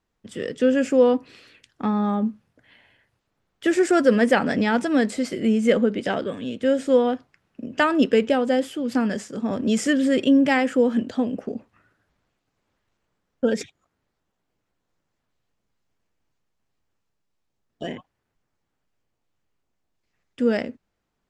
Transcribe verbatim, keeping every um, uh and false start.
觉，就是说，嗯、就是说怎么讲呢？你要这么去理解会比较容易。就是说，当你被吊在树上的时候，你是不是应该说很痛苦？可是对对，